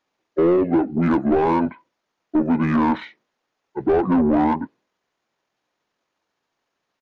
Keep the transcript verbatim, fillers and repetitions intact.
all that we have learned over the years about your word